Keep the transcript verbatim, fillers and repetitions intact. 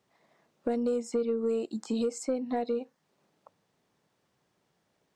banezerewe igihe sentare.